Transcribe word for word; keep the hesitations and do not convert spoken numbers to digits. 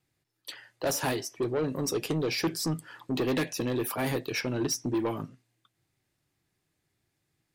Das heißt, wir wollen unsere Kinder schützen und die redaktionelle Freiheit der Journalisten bewahren.